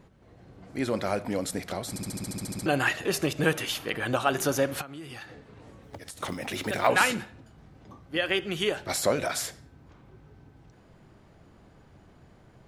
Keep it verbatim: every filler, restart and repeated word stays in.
Wieso unterhalten wir uns nicht draußen? Nein, nein, ist nicht nötig. Wir gehören doch alle zur selben Familie. Jetzt komm endlich mit raus. Nein! Wir reden hier. Was soll das?